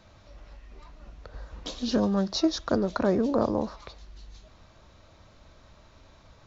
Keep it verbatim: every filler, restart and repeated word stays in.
жил мальчишка на краю головки.